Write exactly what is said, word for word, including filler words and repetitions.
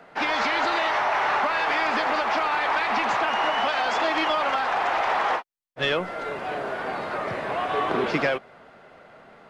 Hughes using it. Graham Hughes in for the try. Magic stuff from Perth. Stevie Mortimer. Neil. Kick out.